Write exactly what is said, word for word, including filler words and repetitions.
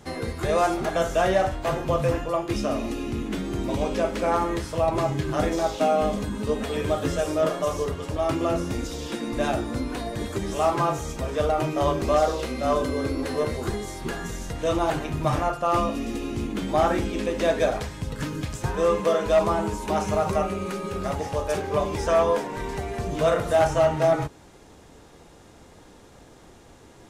Dewan Adat Dayak Kabupaten Pulang Pisau mengucapkan selamat Hari Natal dua puluh lima Desember tahun dua ribu sembilan belas dan selamat menjelang tahun baru tahun dua ribu dua puluh. Dengan hikmah Natal, mari kita jaga keberagaman masyarakat Kabupaten Pulang Pisau berdasarkan